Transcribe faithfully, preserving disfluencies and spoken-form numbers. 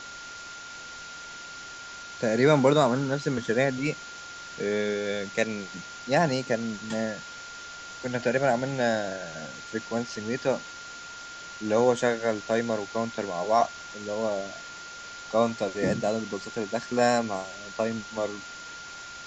تقريبا برضه عملنا نفس المشاريع دي. آه، كان يعني كان آه، كنا تقريبا عملنا فريكوانسي ميتا اللي هو شغل تايمر وكاونتر مع بعض، اللي هو كاونتر بيعد عدد الباصات اللي داخلة مع تايمر